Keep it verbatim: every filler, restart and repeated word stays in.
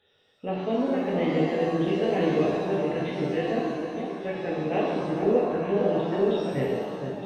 La font d'una canella que deposita l'aigua en una ficació presa, rectangular, situa en una de les seues paredes.